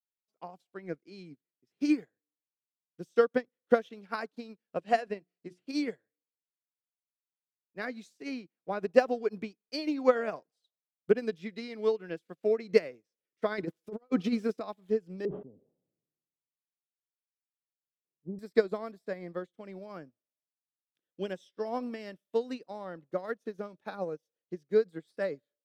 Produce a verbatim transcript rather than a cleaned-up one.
offspring of Eve, is here. The serpent-crushing high king of heaven is here. Now you see why the devil wouldn't be anywhere else but in the Judean wilderness for forty days, trying to throw Jesus off of his mission. Jesus goes on to say in verse twenty-one, when a strong man fully armed guards his own palace, his goods are safe.